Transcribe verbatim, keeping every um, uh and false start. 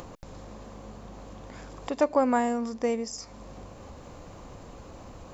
кто такой майлз дэвис